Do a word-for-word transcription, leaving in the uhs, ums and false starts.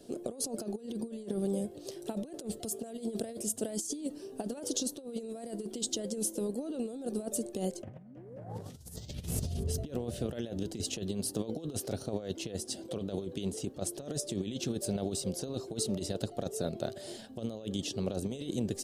Росалкоголь регулирования. Об этом в постановлении правительства России от двадцать шестого января две тысячи одиннадцатого года номер двадцать пять. С первого февраля две тысячи одиннадцатого года страховая часть трудовой пенсии по старости увеличивается на восемь целых восемь десятых процента. В аналогичном размере индексация